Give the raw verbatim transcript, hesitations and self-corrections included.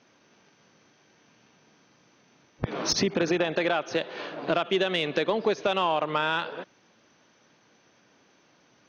Sì, Presidente, grazie. Rapidamente, con questa norma